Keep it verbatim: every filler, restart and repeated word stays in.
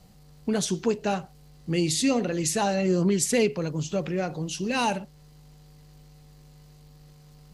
una supuesta medición realizada en el año dos mil seis por la consultora privada Consular.